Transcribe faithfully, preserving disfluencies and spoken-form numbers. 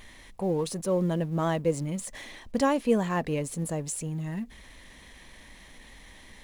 Of course, it's all none of my business, but I feel happier since I've seen her.